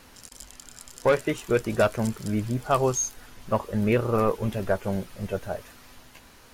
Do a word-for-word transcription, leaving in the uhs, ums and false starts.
Häufig wird die Gattung "Viviparus" noch in mehrere Untergattungen unterteilt.